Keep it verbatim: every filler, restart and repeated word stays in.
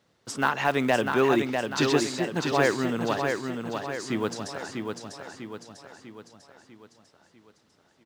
It's not having that ability to just sit in a quiet room and what? See what's inside. See what's inside. See what's inside. See what's inside. See what's inside.